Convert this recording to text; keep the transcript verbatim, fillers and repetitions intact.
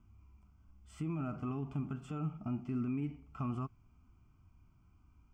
Simmer at a low temperature until the meat comes up.